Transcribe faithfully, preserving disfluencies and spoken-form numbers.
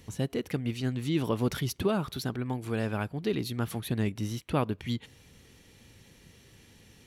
dans sa tête comme il vient de vivre votre histoire, tout simplement que vous l'avez racontée. Les humains fonctionnent avec des histoires depuis